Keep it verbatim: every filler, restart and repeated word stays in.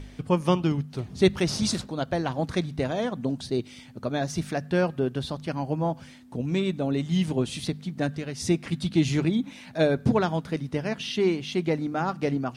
L'épreuve vingt-deux août. C'est précis, c'est ce qu'on appelle la rentrée littéraire, donc c'est quand même assez flatteur de, de sortir un roman qu'on met dans les livres susceptibles d'intéresser critiques et jury euh, pour la rentrée littéraire chez, chez Gallimard, Gallimard